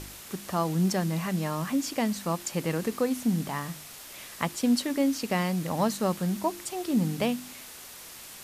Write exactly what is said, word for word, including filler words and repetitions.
부터 운전을 하며 한 시간 수업 제대로 듣고 있습니다. 아침 출근 시간 영어 수업은 꼭 챙기는데